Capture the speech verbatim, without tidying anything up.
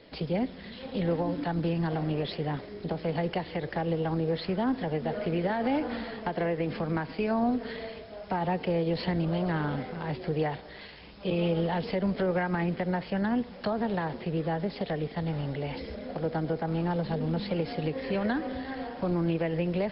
bachiller y luego también a la universidad. Entonces hay que acercarles la universidad a través de actividades, a través de información, para que ellos se animen a, a estudiar. El, al ser un programa internacional, todas las actividades se realizan en inglés. Por lo tanto, también a los alumnos se les selecciona con un nivel de inglés